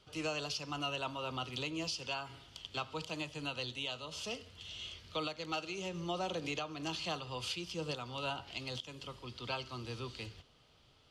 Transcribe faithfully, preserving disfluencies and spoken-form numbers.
La partida de la Semana de la Moda madrileña será la puesta en escena del día doce, con la que Madrid en Moda rendirá homenaje a los oficios de la moda en el Centro Cultural Conde Duque.